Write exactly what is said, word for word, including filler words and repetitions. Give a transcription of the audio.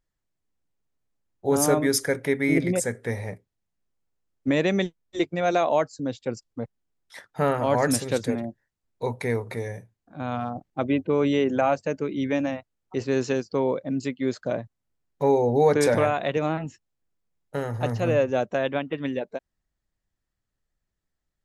वो सब अम, यूज करके भी लिख मेरे सकते हैं। मेरे में लिखने वाला ऑड सेमेस्टर्स में, हाँ, ऑड ऑड सेमेस्टर्स सेमेस्टर। में। Okay okay. अ, अभी तो ये लास्ट है तो इवन है, इस वजह से तो एमसीक्यूज का है। ओ, वो तो ये अच्छा है। थोड़ा एडवांस, हाँ हाँ अच्छा हाँ। रह जाता है, एडवांटेज मिल जाता है।